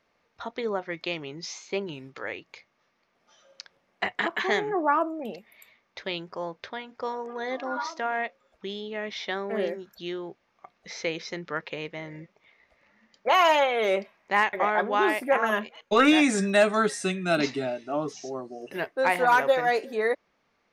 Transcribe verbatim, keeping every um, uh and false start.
Puppy Lover Gaming singing break. Stop trying to rob me. Twinkle, twinkle, little star, we are showing you safes in Brookhaven. Yay! That okay, are why. Gonna... Please that... never sing that again. That was horrible. No, this rocket right here.